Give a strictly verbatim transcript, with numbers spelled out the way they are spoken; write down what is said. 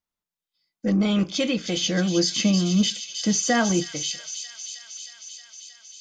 The name Kitty Fisher was changed to Sally Fisher.